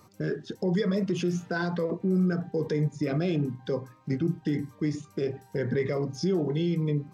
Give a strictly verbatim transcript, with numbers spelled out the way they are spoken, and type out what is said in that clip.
Eh, ovviamente c'è stato un potenziamento di tutte queste eh, precauzioni in,